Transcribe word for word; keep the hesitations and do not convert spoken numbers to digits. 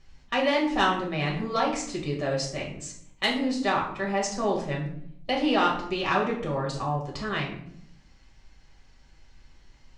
I then found a man who likes to do those things, and whose doctor has told him that he ought to be out of doors all the time.